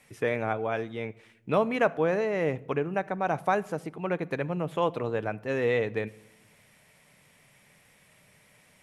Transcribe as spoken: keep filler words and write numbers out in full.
Dicen a alguien, no, mira, puedes poner una cámara falsa, así como la que tenemos nosotros delante de, de